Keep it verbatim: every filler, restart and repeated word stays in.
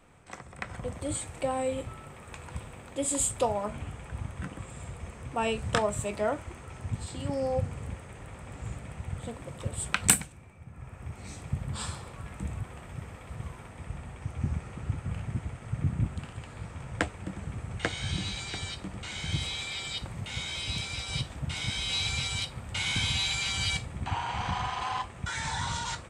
If this guy, this is Thor, my Thor figure. He will think about this.